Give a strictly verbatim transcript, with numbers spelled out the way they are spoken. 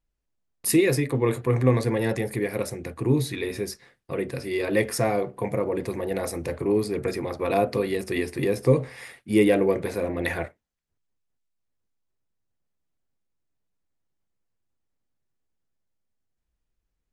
Sí, así como por ej- por ejemplo, no sé, mañana tienes que viajar a Santa Cruz y le dices ahorita, sí, Alexa, compra boletos mañana a Santa Cruz del precio más barato y esto y esto y esto, y ella lo va a empezar a manejar.